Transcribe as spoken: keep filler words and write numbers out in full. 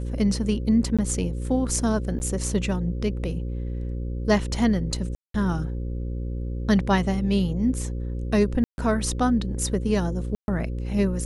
into the intimacy of four servants of Sir John Digby, Lieutenant of the Tower, and by their means opened correspondence with the Earl of Warwick, who was